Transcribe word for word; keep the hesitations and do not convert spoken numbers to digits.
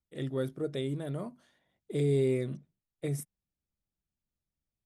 el huevo es proteína, ¿no? Eh, es,